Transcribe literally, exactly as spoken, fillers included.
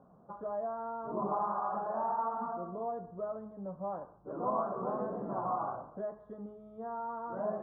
The Lord dwelling in the heart. The Lord dwelling in the heart. Prekshaniya.